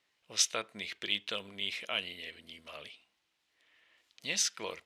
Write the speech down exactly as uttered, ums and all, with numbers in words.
ostatných prítomných ani nevnímali. Neskôr